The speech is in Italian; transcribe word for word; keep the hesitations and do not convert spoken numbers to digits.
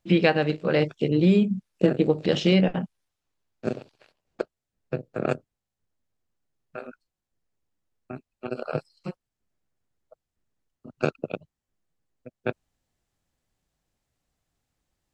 figa, tra virgolette, lì, se ti può piacere.